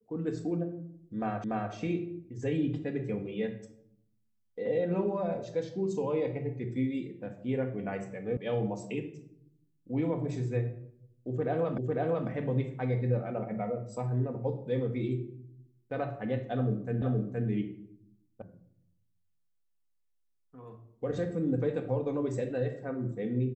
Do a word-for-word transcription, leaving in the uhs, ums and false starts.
بكل سهوله مع مع شيء زي كتابه يوميات، آه، اللي هو كشكول صغير كده تكتب فيه تفكيرك واللي عايز تعمله من اول ما صحيت ويومك مش ازاي. وفي الاغلب وفي الاغلب بحب اضيف حاجه كده انا بحب اعملها الصح، ان انا بحط دايما في ايه ثلاث حاجات انا ممتن انا ممتن ليهم. اه. وانا شايف ان فايت الحوار ده ان هو بيساعدنا نفهم، فاهمني،